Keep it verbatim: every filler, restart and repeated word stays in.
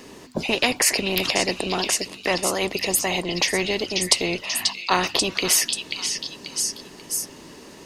He excommunicated the monks of Beverley because they had intruded into archiepiscopal territory.